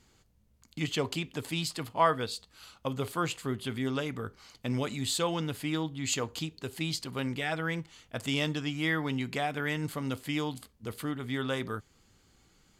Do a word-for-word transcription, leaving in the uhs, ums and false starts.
You shall keep the feast of harvest of the firstfruits of your labor, and what you sow in the field you shall keep the feast of ingathering at the end of the year, when you gather in from the field the fruit of your labor.